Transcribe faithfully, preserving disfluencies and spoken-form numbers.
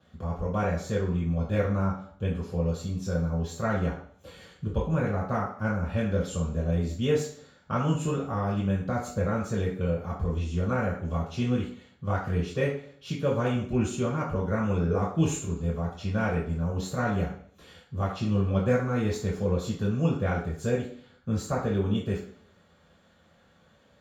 aprobarea serului Moderna pentru folosință în Australia. După cum relata Anna Henderson de la S B S, anunțul a alimentat speranțele că aprovizionarea cu vaccinuri va crește și că va impulsiona programul lacustru de vaccinare din Australia. Vaccinul Moderna este folosit în multe alte țări, în Statele Unite